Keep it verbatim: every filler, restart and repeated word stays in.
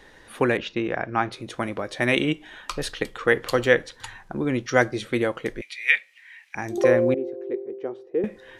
Full H D at nineteen twenty by ten eighty. Let's click create project, and we're going to drag this video clip into here, and then we need to click adjust here